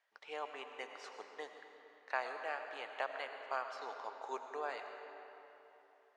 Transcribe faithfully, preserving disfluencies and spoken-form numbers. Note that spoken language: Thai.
เที่ยวบินหนึ่งศูนย์หนึ่งกรุณาเปลี่ยนตำแหน่งความสูงของคุณด้วย